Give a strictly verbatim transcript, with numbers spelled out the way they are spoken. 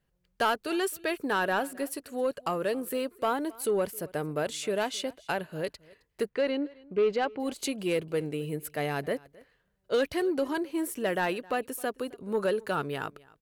تعطُلس پیٹھ ناراض گٔژھتھ ووت اورنگ زیب پانہٕ ژور ستمبر شُراہ شتھ ارہأٹھ تہٕ کٔرٕن بیجاپوُرچہِ گیر بندی ہٕنز قیادت ٲٹھن دۄہن ہٕنٛز لڑایہِ پتہٕ سپٕدۍ مُغل کامیاب۔